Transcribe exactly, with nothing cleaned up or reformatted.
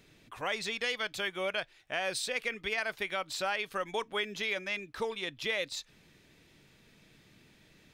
Crazy Diva too good. Uh, second, Beatific, I'd say, from Mutwinji, and then Cool Your Jets.